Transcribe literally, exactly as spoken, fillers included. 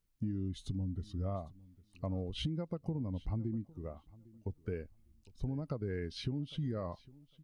いう質問ですが、あの新型コロナのパンデミックが起こって、その中で資本主義が